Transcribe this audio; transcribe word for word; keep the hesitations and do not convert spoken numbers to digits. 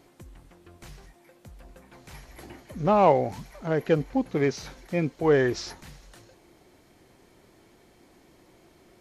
Now I can put this in place.